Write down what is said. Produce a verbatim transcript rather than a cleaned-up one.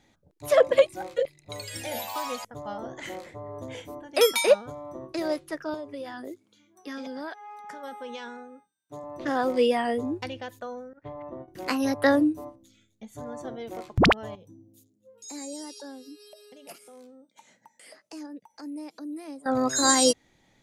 じゃないです。え、どうでしたか？どうでしたか？え、めっちゃ可愛いやん。やば。かわぶやん。かわぶやん。ありがとう。ありがとう。え、その喋ること可愛い。え、ありがとう。ありがとう。え、お、おね、お姉さんも可愛い。